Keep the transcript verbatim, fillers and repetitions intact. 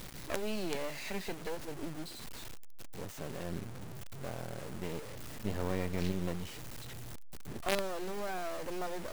قوي حرفة دوت الإيديس. يا سلام، ده دي, دي هواية جميلة دي. اه اللي هو لما بيبقى